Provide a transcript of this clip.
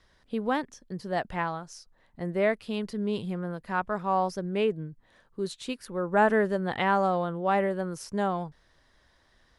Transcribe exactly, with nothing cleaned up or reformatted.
He went into that palace, and there came to meet him in the copper halls a maiden, whose cheeks were redder than the aloe and whiter than the snow.